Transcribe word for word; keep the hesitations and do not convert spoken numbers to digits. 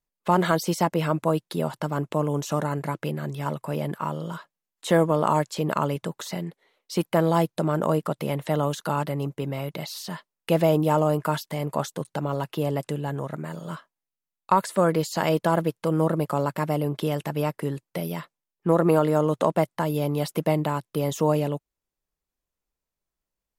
vanhan sisäpihan poikki johtavan polun soran rapinan jalkojen alla, Cherwell Archin alituksen, sitten laittoman oikotien Fellows Gardenin pimeydessä, kevein jaloin kasteen kostuttamalla kielletyllä nurmella. Oxfordissa ei tarvittu nurmikolla kävelyn kieltäviä kylttejä. Nurmi oli ollut opettajien ja stipendaattien suojelu